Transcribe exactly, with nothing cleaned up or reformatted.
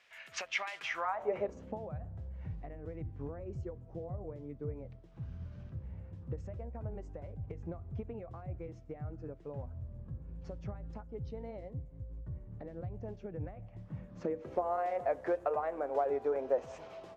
So try and drive your hips forward and then really brace your core when you're doing it. The second common mistake is not keeping your eye gaze down to the floor. So try and tuck your chin in and then lengthen through the neck so you find a good alignment while you're doing this.